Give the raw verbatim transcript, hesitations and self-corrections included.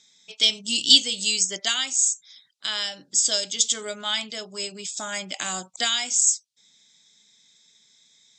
them, you either use the dice. Um, so just a reminder where we find our dice.